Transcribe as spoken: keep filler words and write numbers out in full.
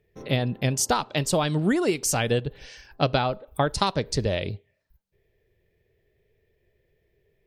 and and stop. And so I'm really excited about our topic today.